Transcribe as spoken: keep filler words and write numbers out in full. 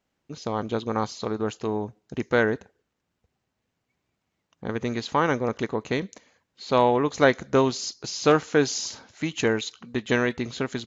So I'm just gonna ask SolidWorks to repair it. Everything is fine. I'm gonna click OK. So it looks like those surface features, the generating surface